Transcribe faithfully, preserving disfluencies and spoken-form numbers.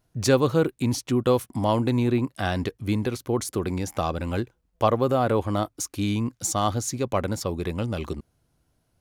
Jawahar institute of മൗണ്ടനീറിംഗ് and winter sports തുടങ്ങിയ സ്ഥാപനങ്ങൾ പർവതാരോഹണ, skiing, സാഹസിക പഠന സൗകര്യങ്ങൾ നൽകുന്നു.